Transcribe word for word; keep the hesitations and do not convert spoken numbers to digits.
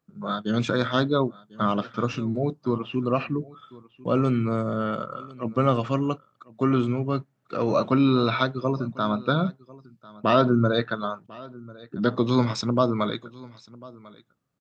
ما بيعملش أي حاجة، وكان على افتراش الموت، والرسول راح له وقال له إن آه، ربنا غفر لك كل ذنوبك، أو كل حاجة غلط أنت عملتها بعدد الملائكة اللي عنده. ده قدوتهم حسنات بعد الملائكة.